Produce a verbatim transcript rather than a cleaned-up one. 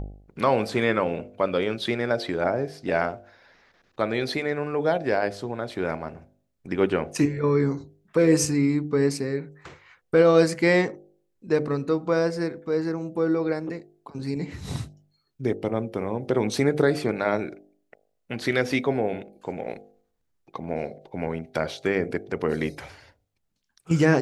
No, un cine no. Cuando hay un cine en las ciudades, ya. Cuando hay un cine en un lugar, ya eso es una ciudad, mano. Digo yo. Sí, obvio. Pues sí, puede ser. Pero es que de pronto puede ser, puede ser un pueblo grande con cine. De pronto, ¿no? Pero un cine tradicional, un cine así como, como, como, como vintage de, de, de pueblito. Y ya,